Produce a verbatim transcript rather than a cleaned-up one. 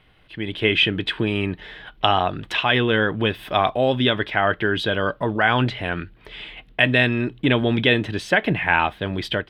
communication between um, Tyler with uh, all the other characters that are around him. And then, you know, when we get into the second half and we start